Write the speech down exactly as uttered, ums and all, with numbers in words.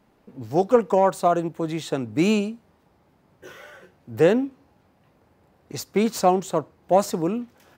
vocal cords are in position B, then speech sounds are possible